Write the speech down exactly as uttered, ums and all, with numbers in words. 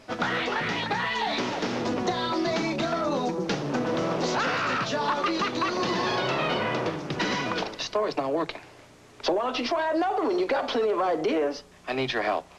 Bang, bang, bang! Down they go. Ah! Jolly do. The story's not working. So why don't you try another one? You got plenty of ideas. I need your help.